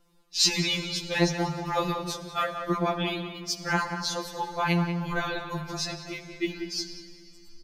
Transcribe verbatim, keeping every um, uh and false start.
Serious best-known products are probably its brands of combined oral contraceptive pills.